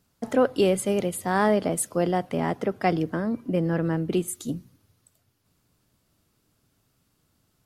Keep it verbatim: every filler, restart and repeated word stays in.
Y es egresada de la Escuela Teatro Caliban de Norman Briski.